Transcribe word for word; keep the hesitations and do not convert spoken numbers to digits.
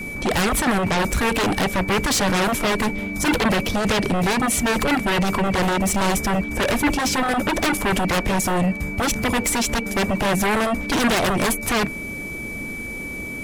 Die einzelnen Beiträge in alphabetischer Reihenfolge sind untergliedert in Lebensweg und Würdigung der Lebensleistung, Veröffentlichungen und ein Foto der Person. Nicht berücksichtigt werden Personen, die in der N S-Zeit